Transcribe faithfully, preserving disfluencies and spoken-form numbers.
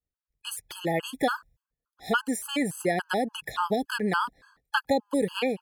کھلاڑی کا حد سے زیادہ دکھاوا کرنا تکبر ہے۔